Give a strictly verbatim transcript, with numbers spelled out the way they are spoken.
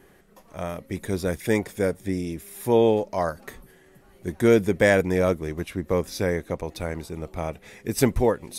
uh, because I think that the full arc, the good, the bad, and the ugly, which we both say a couple times in the pod, it's important.